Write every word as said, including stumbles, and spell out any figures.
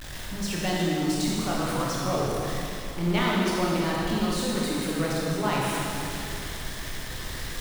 Mister Benjamin was too clever for us both, and now he's going to have penal servitude for the rest of his life.